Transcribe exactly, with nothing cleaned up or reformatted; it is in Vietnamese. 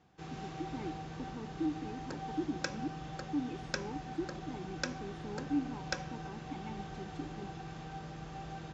thúc đẩy phục hồi kinh tế hậu Covid mười chín, công nghệ số giúp thúc đẩy nền kinh tế số linh hoạt và có khả năng chống chịu hơn.